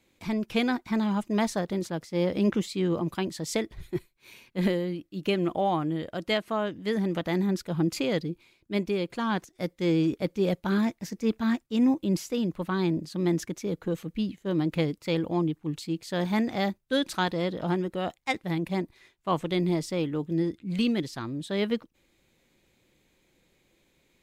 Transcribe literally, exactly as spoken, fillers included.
Han kender, han har haft masser af den slags sager, inklusive omkring sig selv, øh, igennem årene, og derfor ved han, hvordan han skal håndtere det. Men det er klart, at, øh, at det, er bare, altså det er bare endnu en sten på vejen, som man skal til at køre forbi, før man kan tale ordentlig politik. Så han er dødtræt af det, og han vil gøre alt, hvad han kan, for at få den her sag lukket ned lige med det samme. Så jeg vil...